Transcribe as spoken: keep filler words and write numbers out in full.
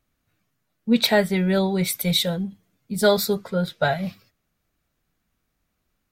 which has a railway station, is also close by.